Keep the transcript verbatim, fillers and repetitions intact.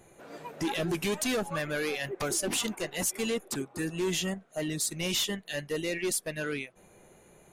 The ambiguity of memory and perception can escalate to delusion, hallucination, and delirious paranoia.